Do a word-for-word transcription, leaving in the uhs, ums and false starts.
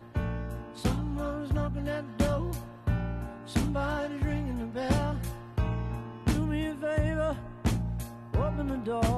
Someone's knocking at the door, somebody's ringing the bell. Do me a favor, open the door.